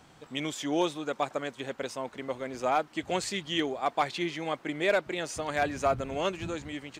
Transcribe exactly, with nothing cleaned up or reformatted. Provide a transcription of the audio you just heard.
minucioso do Departamento de Repressão ao Crime Organizado, que conseguiu, a partir de uma primeira apreensão realizada no ano de dois mil e vinte e